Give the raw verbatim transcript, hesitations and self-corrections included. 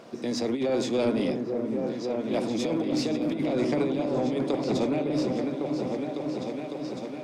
en servir a la ciudadanía. La función policial implica dejar de lado momentos personales